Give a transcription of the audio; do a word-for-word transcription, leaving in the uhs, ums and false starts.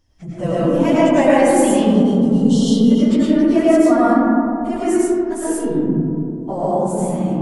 And though he had tried to sing each, the truth against one, there was a scene, all the same.